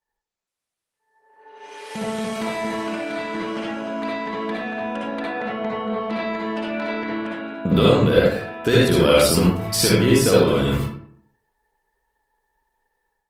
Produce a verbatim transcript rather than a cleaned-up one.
Дондек, Тедь Ларсон, Сергей Солонин.